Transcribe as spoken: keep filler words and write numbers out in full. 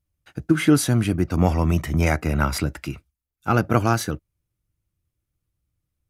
Tušil jsem, že by to mohlo mít nějaké následky, ale prohlásil.